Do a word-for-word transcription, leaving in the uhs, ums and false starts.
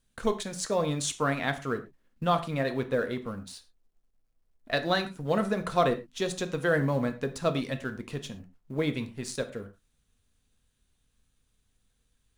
Cooks and scullions sprang after it, knocking at it with their aprons. At length, one of them caught it just at the very moment that Tubby entered the kitchen, waving his scepter.